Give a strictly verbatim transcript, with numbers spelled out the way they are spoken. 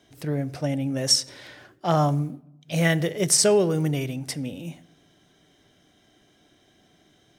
through in planning this. Um, and it's so illuminating to me.